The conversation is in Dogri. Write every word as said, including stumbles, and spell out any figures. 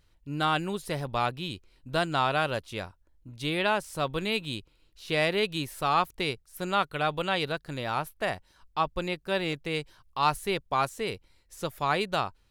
नानू सहभागी दा नारा रचेआ, जेह्‌ड़ा सभनें गी शैह्‌रै गी साफ ते सन्हाकड़ा बनाई रक्खने आस्तै अपने घरें ते आस्सै-पास्सै सफाई दा